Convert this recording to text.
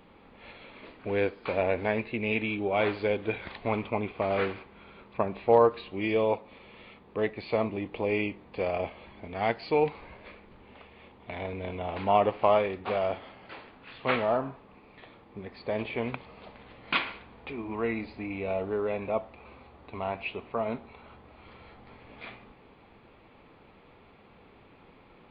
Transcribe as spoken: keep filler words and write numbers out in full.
with uh, nineteen eighty Y Z one twenty-five front forks, wheel, brake assembly plate, uh, an axle, and then a modified uh, swing arm, an extension to raise the uh, rear end up to match the front.